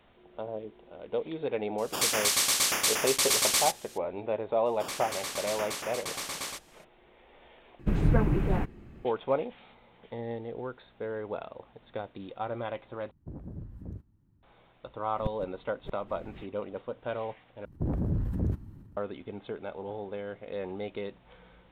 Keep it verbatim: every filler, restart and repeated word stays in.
I uh, don't use it anymore because I replaced it with a plastic one that is all electronic that I like better. four twenty, and it works very well. It's got the automatic thread, the throttle, and the start-stop button, so you don't need a foot pedal, and a bar that you can insert in that little hole there and make it